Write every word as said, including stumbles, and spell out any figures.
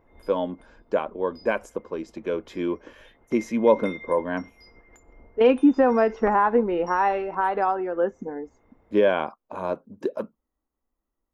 film dot org. That's the place to go to. Casey, welcome to the program. Thank you so much for having me. Hi, hi to all your listeners. Yeah, uh, th-